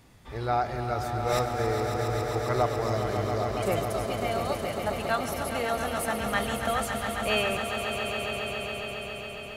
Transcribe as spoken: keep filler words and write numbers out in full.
En la, en la ciudad de, de México, la pueden ayudar. Sí. Estos videos, platicamos estos videos de los animalitos. Eh,